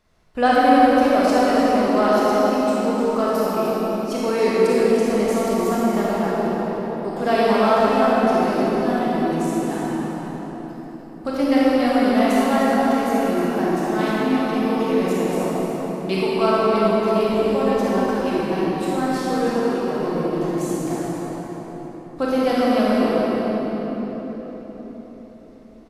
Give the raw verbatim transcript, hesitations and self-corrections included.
블라디미르 푸틴 러시아 대통령과 시진핑 중국 국가주석이 십오일 우즈베키스탄에서 정상회담을 하고 우크라이나와 코리아 문제를 논의하기로 했습니다. 푸틴 대통령은 이날 사발산에서 개최한 상하이 협력 기획회의에서 미국과 동맹국들이 포로를 장악하기 위한 추한 시도를 하고 있다고 얘기했습니다. 푸틴 대통령은